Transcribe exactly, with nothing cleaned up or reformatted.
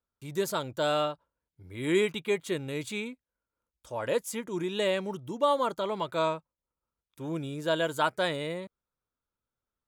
कितें सांगता? मेळ्ळी तिकेट चेन्नयची? थोडेच सीट उरिल्ले म्हूण दुबाव मारतालो म्हाका. तूं न्ही जाल्यार जाता हें?